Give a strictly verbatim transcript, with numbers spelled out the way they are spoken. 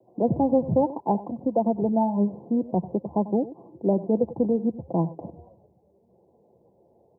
Les frères et sœurs a considérablement enrichi par ses travaux la dialectologie ptaque.